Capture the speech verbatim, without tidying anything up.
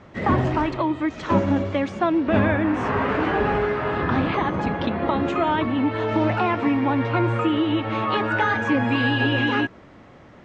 Fox fight over top of their sunburns. I have to keep on trying, for everyone can see it's got to be.